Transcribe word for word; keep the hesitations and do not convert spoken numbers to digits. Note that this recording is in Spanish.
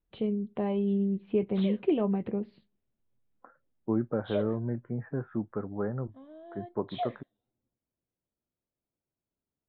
ochenta y siete mil kilómetros. Uy, para ser dos mil quince es súper bueno. Qué Ah, poquito que...